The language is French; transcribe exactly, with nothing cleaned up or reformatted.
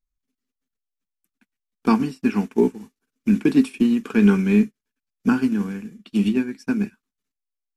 Parmi ces gens pauvres, une petite fille prénommée Marie-Noëlle qui vit avec sa mère.